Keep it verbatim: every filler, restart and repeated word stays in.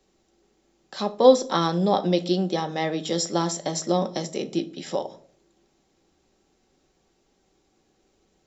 couples are not making their marriages last as long as they did before